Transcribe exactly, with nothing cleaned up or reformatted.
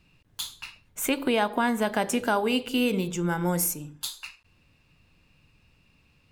Siku ya kwanza katika wiki ni Jumamosi.